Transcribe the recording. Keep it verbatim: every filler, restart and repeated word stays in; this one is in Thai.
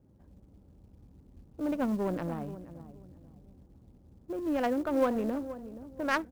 ไม่ได้กังวลอะไรไม่มีอะไรต้องกังวลนี่เนาะใช่ไหม